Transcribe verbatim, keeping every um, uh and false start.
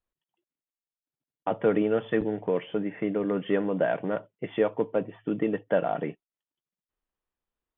A Torino segue un corso di filologia moderna e si occupa di studi letterari.